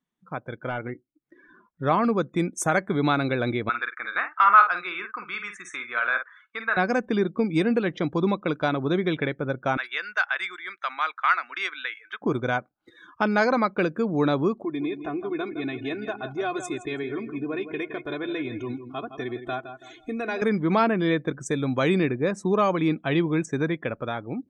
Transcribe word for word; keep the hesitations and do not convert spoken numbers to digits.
காத்திருக்கிறார்கள். ராணுவத்தின் சரக்கு விமானங்கள் அங்கே வந்திருக்கின்றன. ஆனால் அங்கே இருக்கும் பிபிசி செய்தியாளர் இந்த நகரத்தில் இருக்கும் இரண்டு லட்சம் பொதுமக்களுக்கான உதவிகள் கிடைப்பதற்கான எந்த அறிகுறியும் தம்மால் காண முடியவில்லை என்று கூறுகிறார். அந்நகர மக்களுக்கு உணவு, குடிநீர், தங்குமிடம் என எந்த அத்தியாவசிய தேவைகளும் இதுவரை கிடைக்கப் பெறவில்லை என்றும் அவர் தெரிவித்தார். இந்த நகரின் விமான நிலையத்திற்கு செல்லும் வழிநெடுக சூறாவளியின் அழிவுகள் சிதறி கிடப்பதாகவும்